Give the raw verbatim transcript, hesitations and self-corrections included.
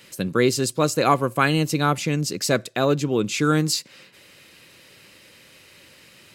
than braces. Plus, they offer financing options, accept eligible insurance.